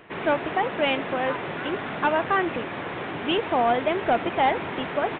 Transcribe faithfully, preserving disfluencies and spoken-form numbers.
tropical rainforests in our country. We call them tropical because